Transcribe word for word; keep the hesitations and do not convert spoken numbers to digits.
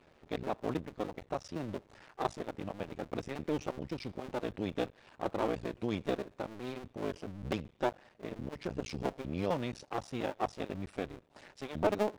que es la política, lo que está haciendo hacia Latinoamérica. El presidente usa mucho su cuenta de Twitter. A través de Twitter también pues dicta eh, muchas de sus opiniones hacia, hacia el hemisferio. Sin embargo,